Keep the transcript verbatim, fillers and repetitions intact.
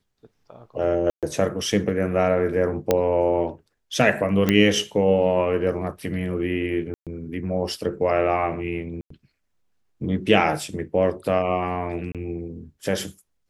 Spettacolo. Eh, cerco sempre di andare a vedere un po', sai, quando riesco a vedere un attimino di, di mostre qua e là, mi, mi piace, mi porta, mm, cioè, se-